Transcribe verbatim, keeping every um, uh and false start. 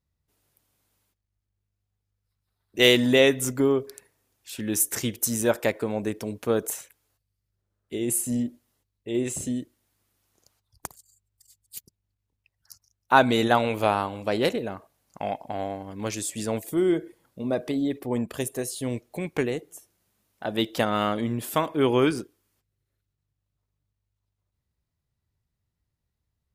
Et let's go! Je suis le stripteaseur qu'a commandé ton pote. Et si? Et si? Ah mais là on va on va y aller là. En, en- Moi je suis en feu. On m'a payé pour une prestation complète avec un, une fin heureuse.